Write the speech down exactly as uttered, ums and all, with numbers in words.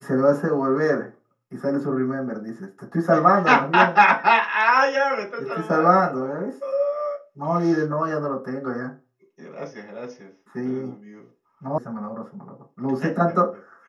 se le va a hacer volver y sale su remember, dices, te estoy salvando, amigo. Ah, ya me estás Te estoy salvando. salvando, ¿ves? No, dile, no, ya no lo tengo ya. Gracias, gracias. Gracias, Sí, amigo. no, se me logró, se me logró. Lo usé tanto,